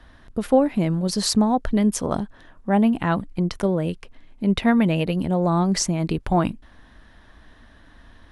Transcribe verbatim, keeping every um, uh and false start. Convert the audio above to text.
Before him was a small peninsula running out into the lake and terminating in a long sandy point.